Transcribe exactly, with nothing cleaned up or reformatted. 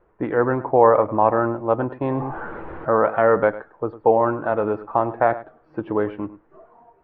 The urban core of modern Levantine Arabic was born out of this contact situation.